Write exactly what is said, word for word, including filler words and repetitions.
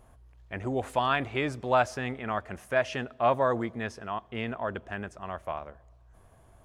and who will find his blessing in our confession of our weakness and in our dependence on our Father.